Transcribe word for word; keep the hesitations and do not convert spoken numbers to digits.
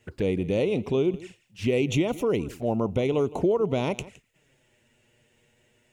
Birthday today include Jay Jeffrey, former Baylor quarterback,